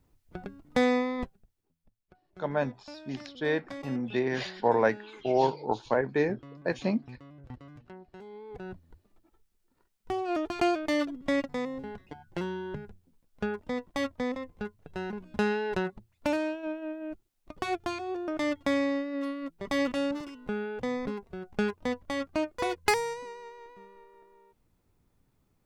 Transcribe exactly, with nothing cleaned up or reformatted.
Comments. We stayed in days for like four or five days, I think.